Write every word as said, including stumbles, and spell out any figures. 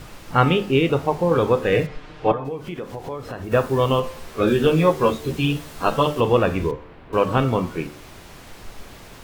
আমি এই দশকৰ লগতে পৰৱৰ্তী দশকৰ চাহিদা পূৰণত প্ৰয়োজনীয় প্ৰস্তুতি হাতত ল'ব লাগিব, প্ৰধানমন্ত্ৰী।